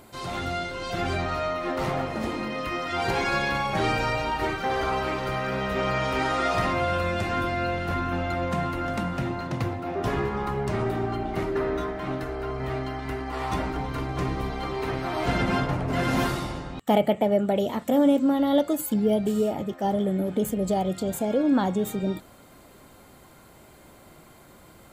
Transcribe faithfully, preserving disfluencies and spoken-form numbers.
కరకట్ట వెంబడి అక్రమ నిర్మాణాలకు సిఆర్డీఏ అధికారులు నోటీసులు జారీ చేశారు. మాజీ సీఎం